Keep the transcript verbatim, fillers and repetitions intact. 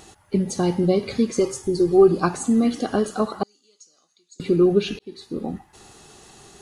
Im Zweiten Weltkrieg setzten sowohl die Achsenmächte als auch Alliierte auf die psychologische Kriegsführung.